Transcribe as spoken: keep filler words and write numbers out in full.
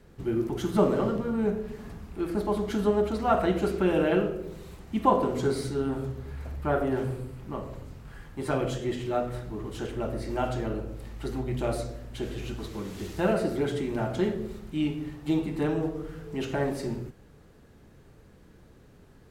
były pokrzywdzone. One były w ten sposób krzywdzone przez lata i przez P R L i potem przez prawie no, niecałe trzydzieści lat, bo już od sześciu lat jest inaczej, ale przez długi czas trzeciej Rzeczypospolitej. Teraz jest wreszcie inaczej i dzięki temu mieszkańcy